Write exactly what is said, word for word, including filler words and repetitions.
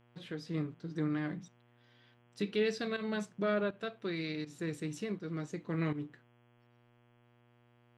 ochocientos de una vez. Si quieres una más barata, pues de seiscientos, más económica.